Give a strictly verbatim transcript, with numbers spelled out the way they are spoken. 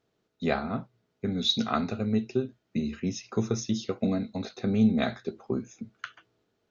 Ja, wir müssen andere Mittel wie Risikoversicherungen und Terminmärkte prüfen.